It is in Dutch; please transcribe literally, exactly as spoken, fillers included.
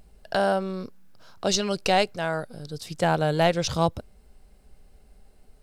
Um, als je dan ook kijkt naar uh, dat vitale leiderschap